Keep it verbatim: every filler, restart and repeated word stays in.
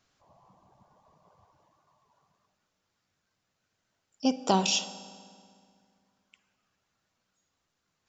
этаж